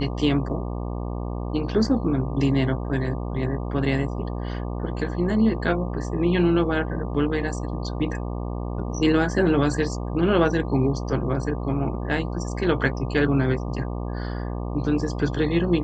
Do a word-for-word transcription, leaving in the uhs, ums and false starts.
de tiempo, incluso bueno, dinero podría, podría, podría decir, porque al final y al cabo, pues el niño no lo va a volver a hacer en su vida. Si lo hace, no lo va a hacer, no lo va a hacer con gusto, lo va a hacer como, ay, pues es que lo practiqué alguna vez y ya. Entonces, pues prefiero mi